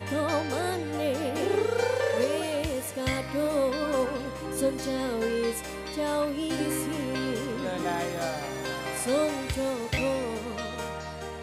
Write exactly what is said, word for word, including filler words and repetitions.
Tomane wis kadung sun jawis jauhi si Son Joko